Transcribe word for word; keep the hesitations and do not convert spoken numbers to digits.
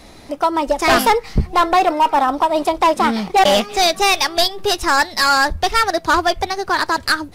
thì con mày dẹp sân đầm bay đồng ngọc bảo rộng con anh chẳng tay chả chế chế chế đã mình phía chọn ờ bây khác mà được phó với bên đó cái con ở toàn